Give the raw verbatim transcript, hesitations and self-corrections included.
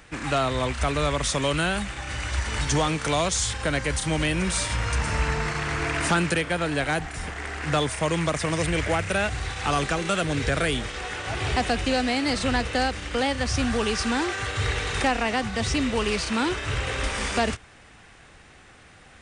de l'alcalde de Barcelona, Joan Clos, que en aquests moments fa entrega del llegat del Fòrum Barcelona dos mil quatre a l'alcalde de Monterrey. Efectivament, és un acte ple de simbolisme, carregat de simbolisme, perquè